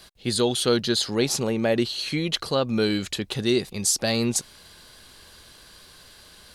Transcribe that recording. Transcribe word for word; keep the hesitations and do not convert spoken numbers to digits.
He's also just recently made a huge club move to Cadiz in Spain's